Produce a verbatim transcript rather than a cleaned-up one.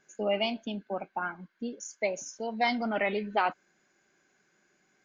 Su eventi importanti, spesso vengono realizzati